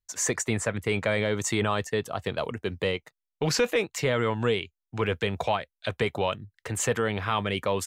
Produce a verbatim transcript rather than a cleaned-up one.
sixteen seventeen going over to United. I think that would have been big. Also think Thierry Henry would have been quite a big one, considering how many goals